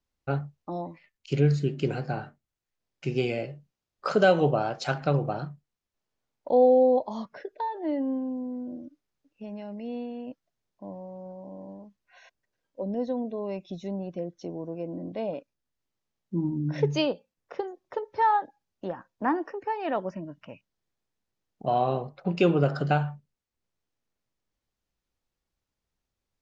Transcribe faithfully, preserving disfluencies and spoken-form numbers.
어, 기를 수 있긴 하다. 그게 크다고 봐, 작다고 봐. 어, 아, 크다는 개념이, 어, 어느 정도의 기준이 될지 모르겠는데, 음, 크지? 큰, 큰 편이야. 나는 큰 편이라고 생각해. 어, 토끼보다 크다?